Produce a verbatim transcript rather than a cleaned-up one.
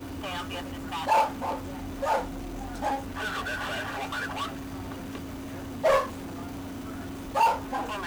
ambient spot. Central dispatch, Womatic one. Womatic